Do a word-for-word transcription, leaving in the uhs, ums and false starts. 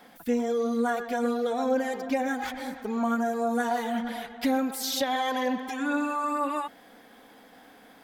Feel like a loaded gun, the morning light comes shining through.